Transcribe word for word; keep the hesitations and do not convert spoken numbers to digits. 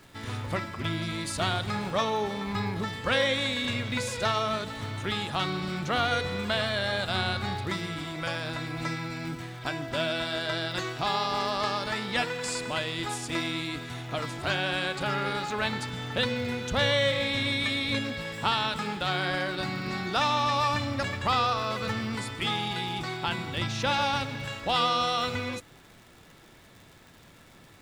For Greece and Rome, who bravely stood, three hundred men and three men. And then a cod a yaks might see, her fetters rent in twain, and Ireland long a province be, and nation once